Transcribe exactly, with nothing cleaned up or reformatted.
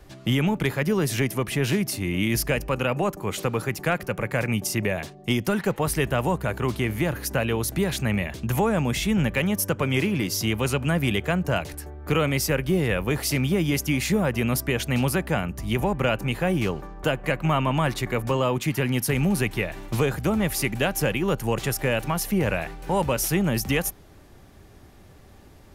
Ему приходилось жить в общежитии и искать подработку, чтобы хоть как-то прокормить себя. И только после того, как «Руки вверх» стали успешными, двое мужчин наконец-то помирились и возобновили контакт. Кроме Сергея, в их семье есть еще один успешный музыкант, его брат Михаил. Так как мама мальчиков была учительницей музыки, в их доме всегда царила творческая атмосфера. Оба сына с детства